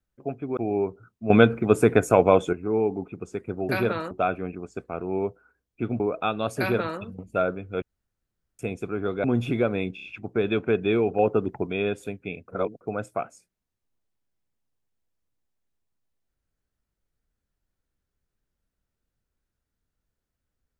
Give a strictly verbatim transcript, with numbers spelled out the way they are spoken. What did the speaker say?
configura o momento que você quer salvar o seu jogo, que você quer voltar a Aham, dificuldade onde você parou. Fica um- a nossa aham. geração, sabe? A ciência pra jogar como antigamente. Tipo, perdeu, perdeu, volta do começo, enfim, era algo que ficou mais fácil.